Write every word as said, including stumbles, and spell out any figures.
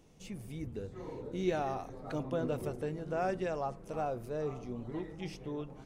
Vida. E a campanha da fraternidade, ela através de um grupo de estudo,